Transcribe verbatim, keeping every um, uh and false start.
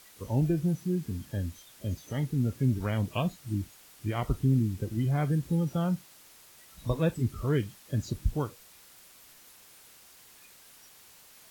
our own businesses and, and, and strengthen the things around us, the, the opportunities that we have influence on. But let's encourage and support